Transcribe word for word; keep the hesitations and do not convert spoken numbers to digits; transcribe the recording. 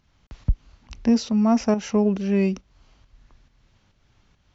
ты с ума сошел джей